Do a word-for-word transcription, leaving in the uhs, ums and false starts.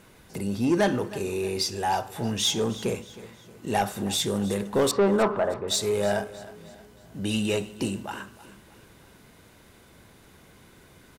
restringida lo que es la función que la función del coseno para que sea biyectiva.